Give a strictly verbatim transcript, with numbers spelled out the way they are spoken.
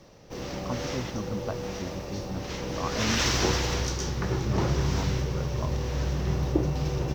Computational complexity of these methods are only proportional to the difference in the length of the block.